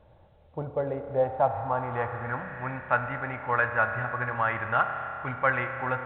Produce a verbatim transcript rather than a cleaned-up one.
പുൽപ്പള്ളി ദേശാഭിമാനി ലേഖകനും മുൻ സഞ്ജീവനി കോളേജ് അധ്യാപകനുമായിരുന്ന പുൽപ്പള്ളി കുള